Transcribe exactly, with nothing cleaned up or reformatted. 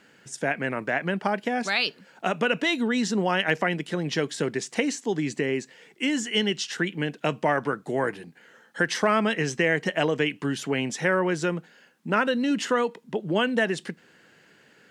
It's Fat Man on Batman podcast. Right. Uh, but a big reason why I find The Killing Joke so distasteful these days is in its treatment of Barbara Gordon. Her trauma is there to elevate Bruce Wayne's heroism. Not a new trope, but one that is... Pre-